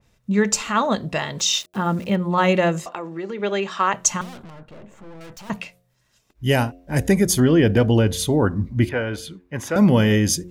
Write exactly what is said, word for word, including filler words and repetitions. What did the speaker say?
your talent bench um, in light of a really, really hot talent market for tech? Yeah, I think it's really a double-edged sword because in some ways,